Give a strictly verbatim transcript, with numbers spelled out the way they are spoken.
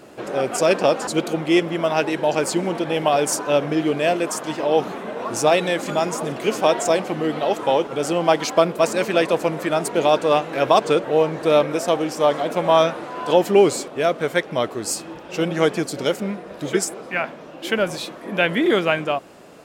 Zeit hat. Es wird darum gehen, wie man halt eben auch als Jungunternehmer, als Millionär letztlich auch seine Finanzen im Griff hat, sein Vermögen aufbaut. Und da sind wir mal gespannt, was er vielleicht auch von einem Finanzberater erwartet. Und ähm, deshalb würde ich sagen, einfach mal drauf los. Ja, perfekt, Markus. Schön, dich heute hier zu treffen. Du bist... Ja, schön, dass ich in deinem Video sein darf.